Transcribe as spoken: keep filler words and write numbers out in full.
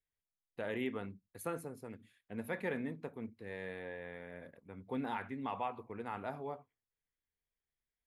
تقريبا. استنى استنى استنى، انا فاكر ان انت كنت آه، لما كنا قاعدين مع بعض كلنا على القهوه،